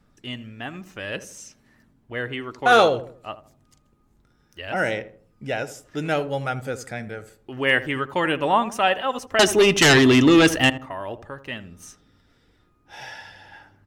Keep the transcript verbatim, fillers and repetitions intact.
in Memphis, where he recorded. Oh, uh, yes. All right. Yes, the note will Memphis kind of. Where he recorded alongside Elvis Presley, Jerry Lee Lewis, and Carl Perkins.